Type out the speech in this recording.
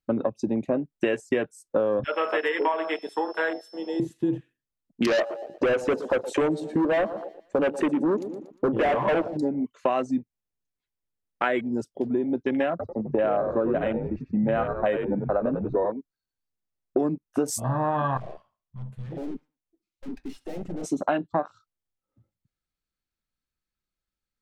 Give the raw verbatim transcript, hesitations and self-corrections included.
ob Sie den kennen. Der ist jetzt... Äh, ja, der ehemalige Gesundheitsminister. Ja, der ist jetzt Fraktionsführer von der C D U und ja. Der hat auch ein quasi eigenes Problem mit dem Merz und der soll ja eigentlich die Mehrheiten im Parlament besorgen. Und das... Ah, okay. Und ich denke, das ist einfach...